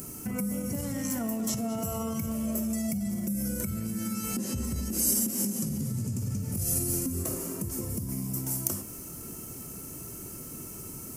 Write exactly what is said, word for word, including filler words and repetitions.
theo chồng.